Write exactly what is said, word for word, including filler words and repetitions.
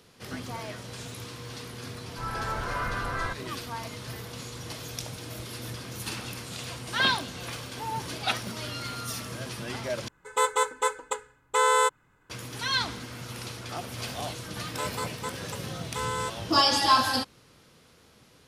Okay. Oh! Now you got to. Oh! Quiet stop.